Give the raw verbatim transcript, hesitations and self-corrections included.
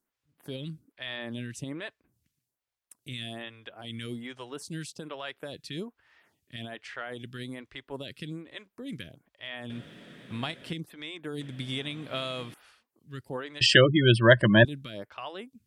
film and entertainment. And I know you, the listeners, tend to like that too. And I try to bring in people that can and bring that. And Mike came to me during the beginning of recording this show. He was recommended by a colleague